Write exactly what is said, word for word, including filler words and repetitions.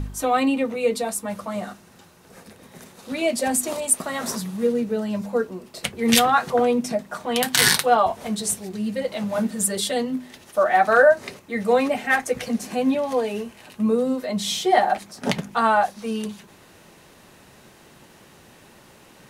So I need to readjust my clamp. Readjusting these clamps is really, really important. You're not going to clamp your quilt and just leave it in one position forever. You're going to have to continually move and shift uh, the